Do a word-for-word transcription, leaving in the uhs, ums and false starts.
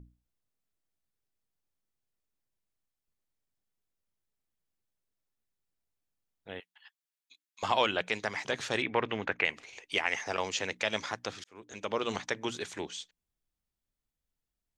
أيوة. ما هقول لك، انت محتاج فريق برضو متكامل. يعني احنا لو مش هنتكلم حتى في الفلوس، انت برضو محتاج جزء فلوس.